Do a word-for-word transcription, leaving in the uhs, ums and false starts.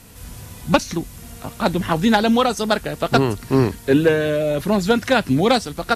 بطلوا قعدوا محافظين على مراسل بركه فقط. فرانس أربعة وعشرين مراسل فقط.